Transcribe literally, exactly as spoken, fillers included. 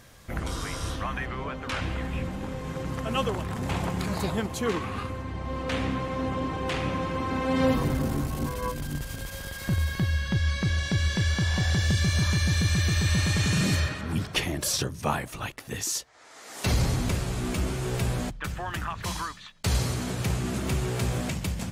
Complete. Rendezvous at the refuge. Another one. That's him too. We can't survive like this. They're forming hostile groups.